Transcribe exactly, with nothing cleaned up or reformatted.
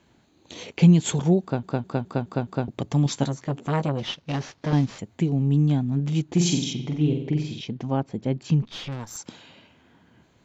Конец урока, ка-ка-ка-ка-ка, потому что разговариваешь и останься ты у меня на две тысячи две тысячи двадцать один час.